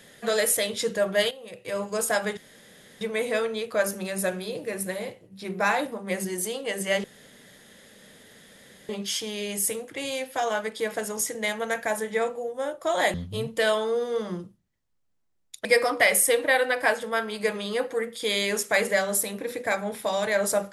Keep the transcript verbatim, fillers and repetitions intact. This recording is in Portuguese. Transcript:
Adolescente também, eu gostava de me reunir com as minhas amigas, né, de bairro, minhas vizinhas, e a gente sempre falava que ia fazer um cinema na casa de alguma colega. Uhum. Então, o que acontece? Sempre era na casa de uma amiga minha, porque os pais dela sempre ficavam fora, e ela só